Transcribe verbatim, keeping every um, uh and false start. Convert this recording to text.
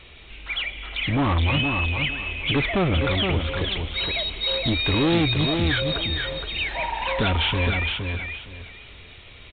Мама, мама, госпожа Комповская и трое детишек, старшая, старшая.